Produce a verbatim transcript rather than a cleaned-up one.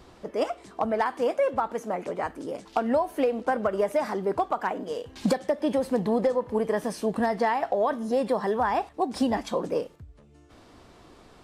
और मिलाते हैं तो ये वापस मेल्ट हो जाती है। और लो फ्लेम पर बढ़िया से हलवे को पकाएंगे जब तक कि जो इसमें दूध है वो पूरी तरह से सूख ना जाए और ये जो हलवा है वो घी ना छोड़ दे।